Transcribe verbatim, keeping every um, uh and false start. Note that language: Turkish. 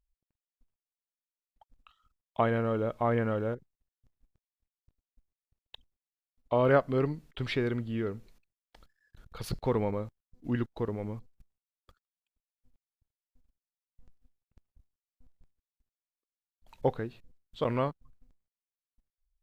Aynen öyle. Aynen öyle. Ağrı yapmıyorum. Tüm şeylerimi giyiyorum. Kasık korumamı, uyluk korumamı. Okey. Sonra